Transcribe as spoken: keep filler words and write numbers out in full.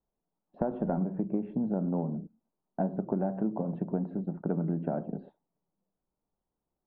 Such ramifications are known as the collateral consequences of criminal charges.